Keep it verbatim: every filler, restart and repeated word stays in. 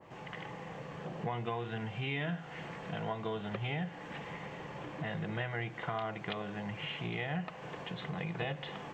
One goes in here and one goes in here, and the memory card goes in here just like that.